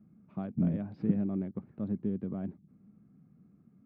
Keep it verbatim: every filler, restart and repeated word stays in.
haittaa mm. ja siihen on niin kuin tosi tyytyväinen.